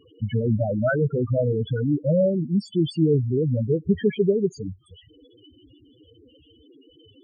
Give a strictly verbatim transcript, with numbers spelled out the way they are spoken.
joined by Ryan O'Connor, attorney, and Easter Seals board member Patricia Davidson.